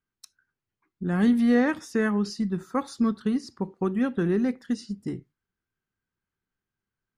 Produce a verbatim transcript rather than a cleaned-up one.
La rivière sert aussi de force motrice pour produire de l'électricité.